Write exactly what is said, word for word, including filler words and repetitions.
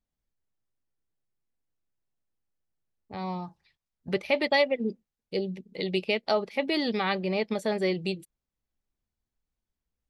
اه. بتحبي طيب ال- ال- البيكات او بتحبي المعجنات مثلا زي البيتزا؟